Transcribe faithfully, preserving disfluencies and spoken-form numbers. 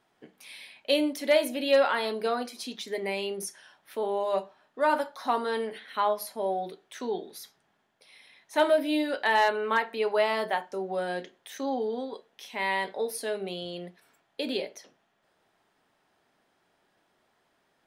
In today's video I am going to teach you the names for rather common household tools. Some of you um, might be aware that the word tool can also mean idiot.